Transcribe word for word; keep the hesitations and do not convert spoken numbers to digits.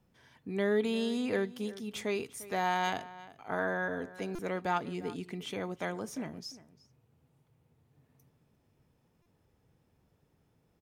nerdy or geeky traits that are things that are about you that you can share with our listeners?